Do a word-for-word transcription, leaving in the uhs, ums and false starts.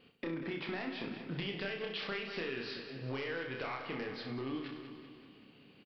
in the Peach Mansion. The indictment traces where the documents moved